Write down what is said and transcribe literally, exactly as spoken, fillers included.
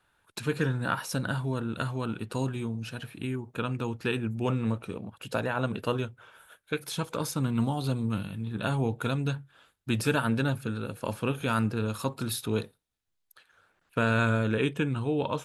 كنت فاكر ان احسن قهوة القهوة الايطالي ومش عارف ايه والكلام ده، وتلاقي البن مك- محطوط عليه علم ايطاليا. فاكتشفت اصلا ان معظم ان القهوة والكلام ده بيتزرع عندنا في ال- في افريقيا عند خط الاستواء. فلقيت ان هو